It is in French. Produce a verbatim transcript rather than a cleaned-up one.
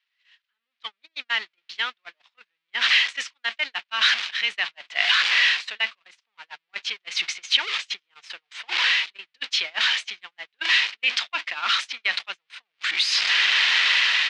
Un montant minimal des biens doit leur revenir. C'est ce qu'on appelle la part réservataire. Cela correspond à la moitié de la succession, s'il y a un seul enfant, les deux tiers, s'il y en a deux, les trois quarts, s'il y a trois enfants ou plus.